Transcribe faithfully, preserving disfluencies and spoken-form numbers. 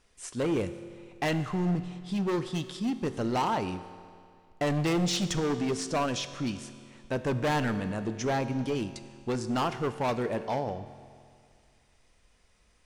slayeth, and whom he will he keepeth alive. And then she told the astonished priest that the bannerman at the dragon gate was not her father at all.